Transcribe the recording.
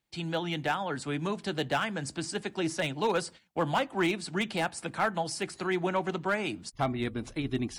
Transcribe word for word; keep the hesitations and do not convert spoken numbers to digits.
fifteen million dollars. We move to the Diamond, specifically Saint Louis, where Mike Reeves recaps the Cardinals' six three win over the Braves. Tommy Evans, eighth inning